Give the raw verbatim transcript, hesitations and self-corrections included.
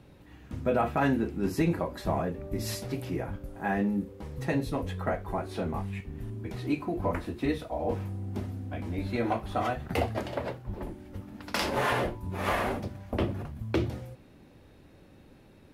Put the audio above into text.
But I find that the zinc oxide is stickier and tends not to crack quite so much. Mix equal quantities of magnesium oxide